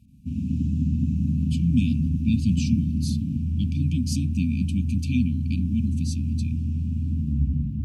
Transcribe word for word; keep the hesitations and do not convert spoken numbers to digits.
Two men, both insureds, are pumping something into a container in a water facility.